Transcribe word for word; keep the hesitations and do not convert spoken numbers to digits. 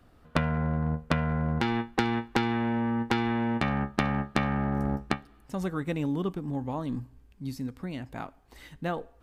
Sounds like we're getting a little bit more volume using the preamp out. Now,